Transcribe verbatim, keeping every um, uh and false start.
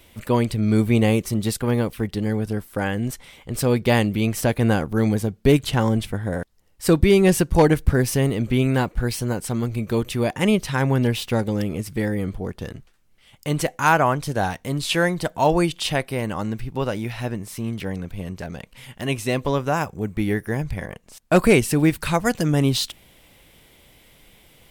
going to movie nights and just going out for dinner with her friends. And so again, being stuck in that room was a big challenge for her. So being a supportive person and being that person that someone can go to at any time when they're struggling is very important. And to add on to that, ensuring to always check in on the people that you haven't seen during the pandemic. An example of that would be your grandparents. Okay, so we've covered the many st-